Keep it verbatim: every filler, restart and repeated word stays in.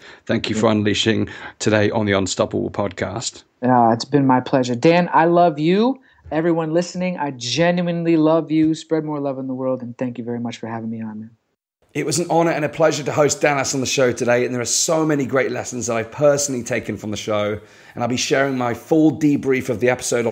Thank you for unleashing today on the Unstoppable podcast. Uh, it's been my pleasure. Dan, I love you. Everyone listening, I genuinely love you. Spread more love in the world, and thank you very much for having me on, man. It was an honor and a pleasure to host Danis on the show today, and there are so many great lessons that I've personally taken from the show, and I'll be sharing my full debrief of the episode